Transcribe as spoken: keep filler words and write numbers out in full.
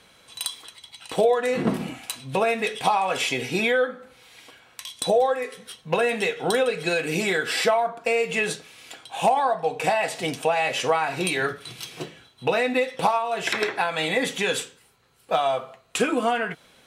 Poured it, blend it, polish it here. Poured it, blend it really good here. Sharp edges, horrible casting flash right here. Blend it, polish it. I mean, it's just uh, two hundred.